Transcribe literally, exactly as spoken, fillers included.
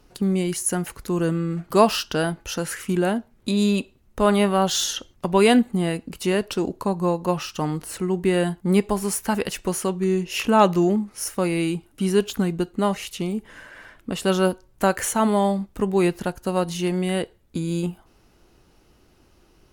takim miejscem, w którym goszczę przez chwilę i ponieważ obojętnie gdzie czy u kogo goszcząc, lubię nie pozostawiać po sobie śladu swojej fizycznej bytności, myślę, że tak samo próbuję traktować Ziemię i